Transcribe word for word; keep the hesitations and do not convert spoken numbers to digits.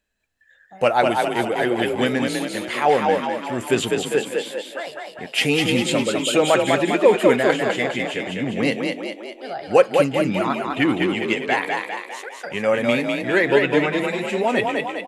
But I was, but I was, it, it was women's empowerment, empowerment through physical fitness. fitness. Right. You're changing, changing somebody so much. Because if you go to a national championship and you win, what can you not do when you get back? You know what I mean? You're able to do anything that you want to do.